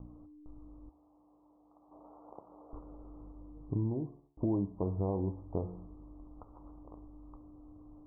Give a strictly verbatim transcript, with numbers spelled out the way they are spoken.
Ну, спой, пожалуйста.